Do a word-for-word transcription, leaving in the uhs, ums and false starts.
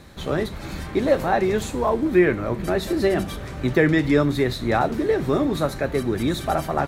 e levar isso ao governo. É o que nós fizemos. Intermediamos esse diálogo e levamos as categorias para falar